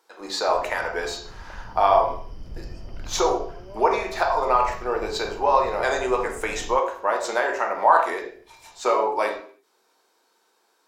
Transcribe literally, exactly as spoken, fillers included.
we sell cannabis. Um, so what do you tell an entrepreneur that says, well, you know, and then you look at Facebook, right? So now you're trying to market. So like,